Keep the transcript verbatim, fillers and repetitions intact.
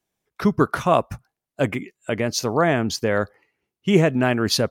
Cooper Kupp ag- against the Rams there, he had nine receptions